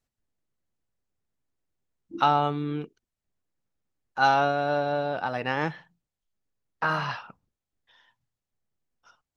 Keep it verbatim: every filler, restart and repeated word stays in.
อืมเอ่ออะไรนะอ่า